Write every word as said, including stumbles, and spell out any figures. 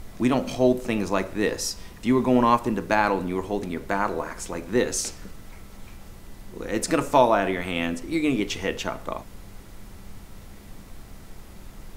We don't hold things like this. If you were going off into battle and you were holding your battle axe like this, it's gonna fall out of your hands. You're gonna get your head chopped off.